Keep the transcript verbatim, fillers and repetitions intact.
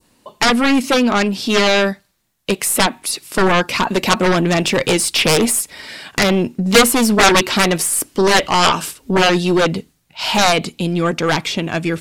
everything on here except for ca- the Capital One venture is Chase. And this is where we kind of split off where you would head in your direction of your